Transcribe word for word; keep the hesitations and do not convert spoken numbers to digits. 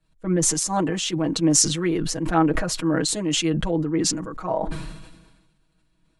From Missus Saunders, she went to Missus Reeves and found a customer as soon as she had told the reason of her call.